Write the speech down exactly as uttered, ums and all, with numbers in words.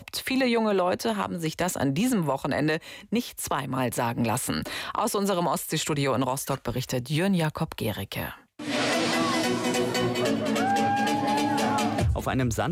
Viele junge Leute haben sich das an diesem Wochenende nicht zweimal sagen lassen. Aus unserem Ostseestudio in Rostock berichtet Jörn Jakob Gericke. Auf einem Sand